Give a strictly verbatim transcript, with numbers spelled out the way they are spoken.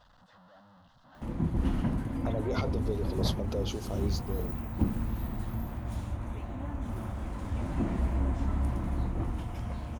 انا جه حد في بالي خلاص، فانت شوف عايز ده.